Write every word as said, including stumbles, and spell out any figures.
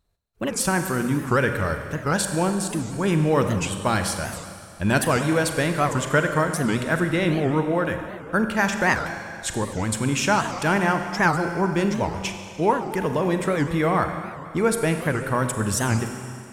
When it's time for a new credit card, the best ones do way more than just buy stuff. And that's why U S Bank offers credit cards that make every day more rewarding. Earn cash back, score points when you shop, dine out, travel, or binge watch, or get a low intro A P R. U S Bank credit cards were designed to